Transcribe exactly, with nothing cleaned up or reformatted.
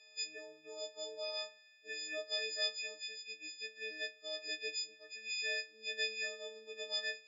Deglobalizacją wszystkie dyscypliny politycznych oczywiście nie będzie ono budowane